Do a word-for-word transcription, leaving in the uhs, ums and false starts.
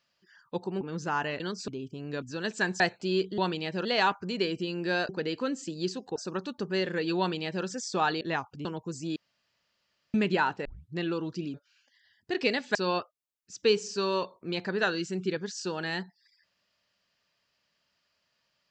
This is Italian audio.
o comunque usare non so dating, nel senso che gli uomini etero, le app di dating, comunque dei consigli su come, soprattutto per gli uomini eterosessuali, le app sono così immediate nel loro utilizzo, perché in effetti spesso mi è capitato di sentire persone